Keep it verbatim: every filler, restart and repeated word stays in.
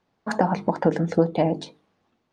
холбох төлөвлөгөөтэй аж.